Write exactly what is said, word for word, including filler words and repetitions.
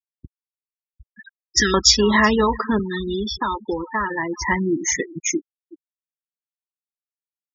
早期还有可能以小博大来参与选举。